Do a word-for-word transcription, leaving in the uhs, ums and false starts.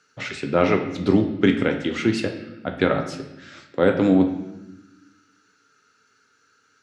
даже вдруг прекратившейся операции. Поэтому вот